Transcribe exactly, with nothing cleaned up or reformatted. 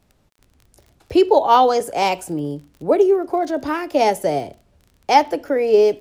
People always ask me, where do you record your podcast at? At the crib,